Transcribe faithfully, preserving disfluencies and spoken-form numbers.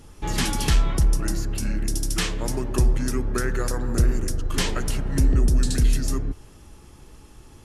Let's get it. I'ma go get a bag, I done made it. I keep Nina with me, she's a